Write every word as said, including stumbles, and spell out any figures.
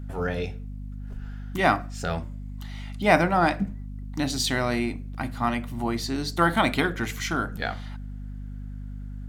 Ray. Yeah. So. Yeah, they're not necessarily iconic voices. They're iconic characters for sure. Yeah.